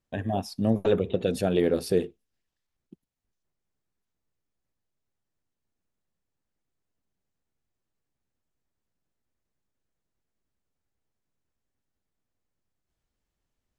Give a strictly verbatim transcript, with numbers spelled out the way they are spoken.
Es más, nunca le presté atención al libro, sí.